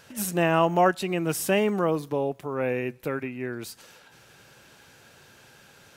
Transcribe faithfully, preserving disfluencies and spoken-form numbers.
now marching in the same Rose Bowl parade thirty years